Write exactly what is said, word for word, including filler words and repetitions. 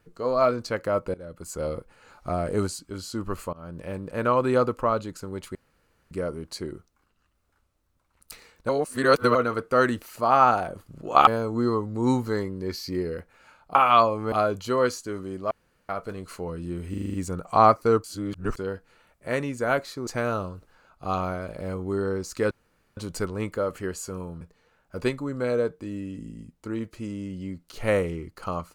Go out and check out that episode. Uh, it was it was super fun, and and all the other projects in which we together too. Now, number thirty-five. Wow, man, we were moving this year. Oh man, uh, George Stubbe, what's happening for you? He's an author, producer, and he's actually in town. Uh, and we're scheduled to link up here soon. I think we met at the three P U K conference